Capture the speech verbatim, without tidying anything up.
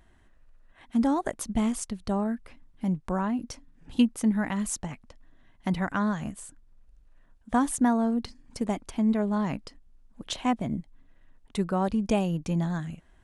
And all that's best of dark and bright meets in her aspect and her eyes, thus mellowed to that tender light which heaven to gaudy day denies.